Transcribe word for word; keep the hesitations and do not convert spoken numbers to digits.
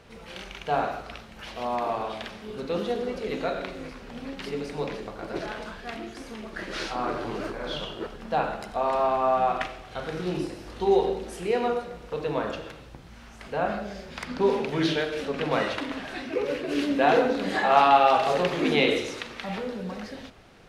Так, а, вы тоже сейчас будете или как? Или вы смотрите пока, да? А, окей, хорошо. Так, а, определимся, кто слева, тот и мальчик. Да? Кто выше, тот и мальчик. Да? А потом поменяетесь. А был ли мальчик?